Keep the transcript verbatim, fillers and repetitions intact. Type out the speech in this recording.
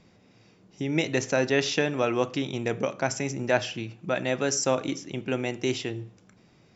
he made the suggestion while working in the broadcasting industry but never saw its implementation